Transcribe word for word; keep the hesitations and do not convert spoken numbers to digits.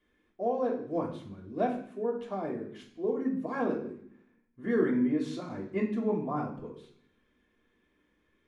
All at once, my left fore tire exploded violently, veering me aside into a milepost.